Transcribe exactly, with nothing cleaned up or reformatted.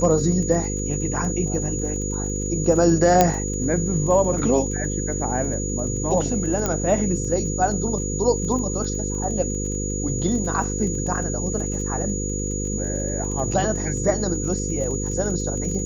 البرازيل ده يا جدعان، ايه الجمال ده، ايه الجمل ده. الناس دي اتظلمت فاكره؟ ما طلعتش كاس عالم، ما اتظلمت. اقسم بالله انا ما فاهم ازاي فعلا دول دول دول ما طلعوش كاس عالم، والجيل المعفن بتاعنا ده هو طلع كاس عالم. طلعنا اتهزقنا من روسيا واتهزقنا من السعوديه.